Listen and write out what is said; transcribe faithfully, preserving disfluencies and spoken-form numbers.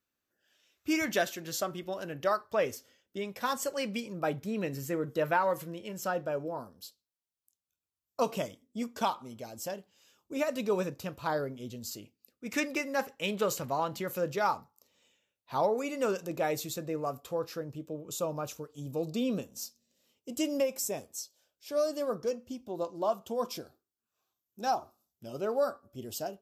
Peter gestured to some people in a dark place, being constantly beaten by demons as they were devoured from the inside by worms. Okay, you caught me, God said. We had to go with a temp hiring agency. We couldn't get enough angels to volunteer for the job. How are we to know that the guys who said they loved torturing people so much were evil demons? It didn't make sense. Surely there were good people that loved torture. No, no there weren't, Peter said.